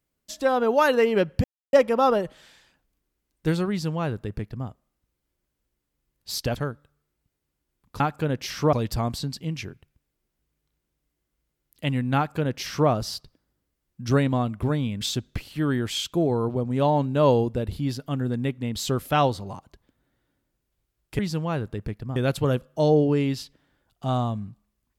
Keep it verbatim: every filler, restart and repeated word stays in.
him, and why did they even pick him up? And there's a reason why that they picked him up. Steph hurt. Not going to trust Klay Thompson's injured. And you're not going to trust Draymond Green, superior scorer, when we all know that he's under the nickname Sir Fouls a lot. The reason why that they picked him up. Okay, that's what I've always um,